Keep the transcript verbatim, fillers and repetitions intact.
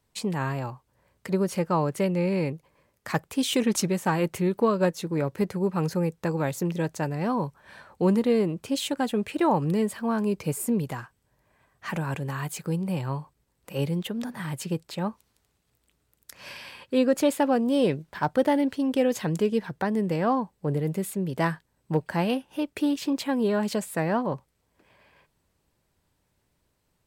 훨씬 나아요. 그리고 제가 어제는 각 티슈를 집에서 아예 들고 와가지고 옆에 두고 방송했다고 말씀드렸잖아요. 오늘은 티슈가 좀 필요 없는 상황이 됐습니다. 하루하루 나아지고 있네요. 내일은 좀 더 나아지겠죠? 일구칠사 번님, 바쁘다는 핑계로 잠들기 바빴는데요. 오늘은 듣습니다. 모카의 해피 신청이요 하셨어요.